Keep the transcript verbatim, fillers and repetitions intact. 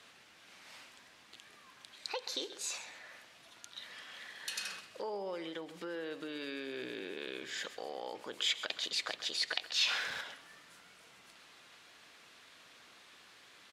Hi kids. Oh, little babies. Oh, good scratchy, scratchy, scratch.